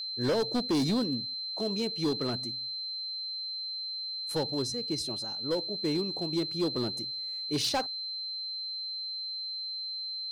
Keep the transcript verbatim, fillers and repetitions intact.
L'on coupe une, combien pieds au planté? Faut poser question ça. L'on coupe une, combien pieds au planté? Et chaque